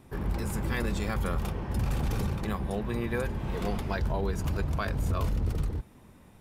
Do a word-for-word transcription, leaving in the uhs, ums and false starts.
is the kind that you have to, you know, hold when you do it. It won't like always click by itself.